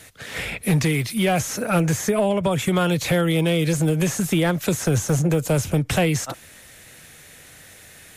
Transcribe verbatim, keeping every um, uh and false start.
Indeed, yes, and it's all about humanitarian aid, isn't it? This is the emphasis, isn't it, that's been placed